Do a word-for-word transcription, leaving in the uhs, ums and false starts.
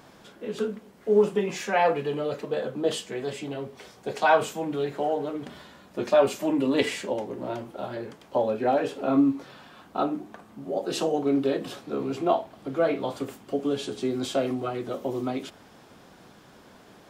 it's a, always been shrouded in a little bit of mystery, this, you know, the Klaus Wunderlich organ, the Klaus Wunderlich organ, I, I apologise. Um, and what this organ did, there was not a great lot of publicity in the same way that other makes.